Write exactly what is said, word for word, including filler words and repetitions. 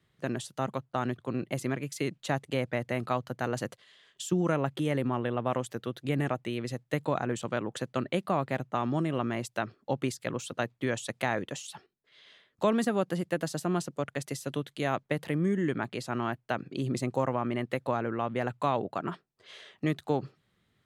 Käytännössä tarkoittaa nyt, kun esimerkiksi ChatGPT:n kautta tällaiset suurella kielimallilla varustetut generatiiviset tekoälysovellukset on ekaa kertaa monilla meistä opiskelussa tai työssä käytössä. Kolmisen vuotta sitten tässä samassa podcastissa tutkija Petri Myllymäki sanoi, että ihmisen korvaaminen tekoälyllä on vielä kaukana. Nyt kun